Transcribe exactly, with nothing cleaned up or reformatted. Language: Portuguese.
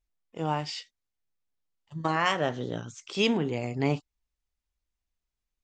Eu acho. Maravilhosa. Que mulher, né?